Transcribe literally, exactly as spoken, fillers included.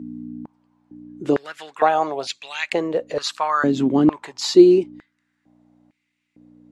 The level ground was blackened as far as one could see.